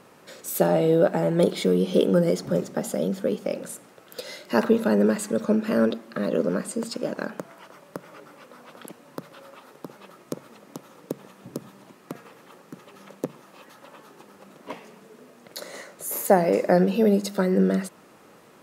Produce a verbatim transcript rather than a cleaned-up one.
So uh, make sure you're hitting all those points by saying three things. How can we find the mass of a compound? Add all the masses together. So um, here we need to find the mass